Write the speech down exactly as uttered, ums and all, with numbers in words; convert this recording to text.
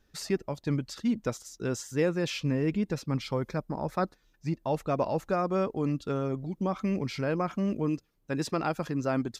fokussiert auf den Betrieb, dass es sehr, sehr schnell geht, dass man Scheuklappen aufhat, sieht Aufgabe, Aufgabe und äh, gut machen und schnell machen und dann ist man einfach in seinem Betrieb